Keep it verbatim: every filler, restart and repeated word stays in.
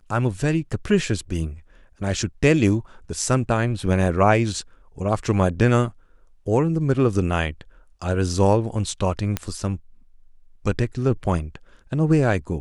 I'm a very capricious being, and I should tell you that sometimes when I rise, or after my dinner, or in the middle of the night, I resolve on starting for some particular point, and away I go.